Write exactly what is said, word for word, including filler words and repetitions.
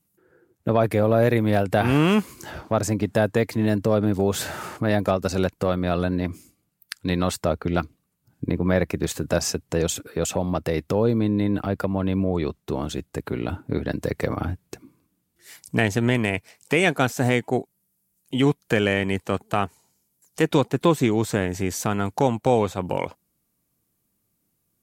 No vaikea olla eri mieltä, mm. varsinkin tämä tekninen toimivuus meidän kaltaiselle toimijalle, niin, niin nostaa kyllä niin kuin merkitystä tässä, että jos, jos hommat ei toimi, niin aika moni muu juttu on sitten kyllä yhden tekemään. Että. Näin se menee. Teidän kanssa hei, kun juttelee, niin tota, te tuotte tosi usein siis sanan composable.